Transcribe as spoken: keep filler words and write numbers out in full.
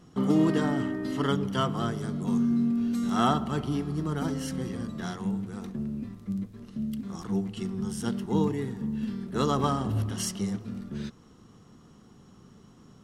Куда фронтовая голь, а погибнем райская дорога. Руки на затворе, голова в тоске.